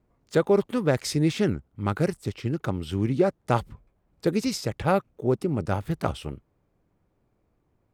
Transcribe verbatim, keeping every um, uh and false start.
ژےٚ کوٚرتھ نہٕ ویکسنیشن مگر ژےٚ چھُے نہٕ کمزوری یا تپھ ۔ ژےٚ گژھی سیٹھاہ قوت مدافعت آسُن!